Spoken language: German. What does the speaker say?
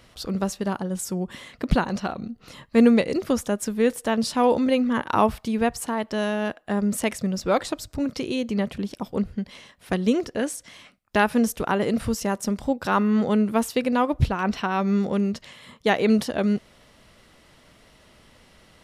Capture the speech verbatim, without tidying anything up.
und was wir da alles so geplant haben. Wenn du mehr Infos dazu willst, dann schau unbedingt mal auf die Webseite ähm, sex workshops punkt de, die natürlich auch unten verlinkt ist. Da findest du alle Infos ja zum Programm und was wir genau geplant haben und ja eben ähm,